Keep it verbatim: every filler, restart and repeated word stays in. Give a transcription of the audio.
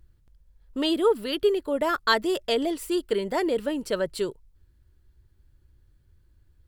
మీరు వీటిని కూడా అదే ఎల్ఎల్సి క్రింద నిర్వహించవచ్చు.